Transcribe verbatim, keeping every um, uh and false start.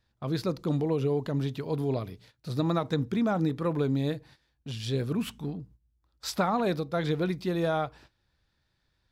A výsledkom bolo, že ho okamžite odvolali. To znamená, ten primárny problém je, že v Rusku stále je to tak, že velitelia